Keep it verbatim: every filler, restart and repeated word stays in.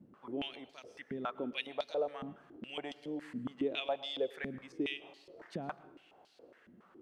vont y participer. La compagnie Bakalama, Modé Diouf, D J Avadi, les frères Guissé, Tchad.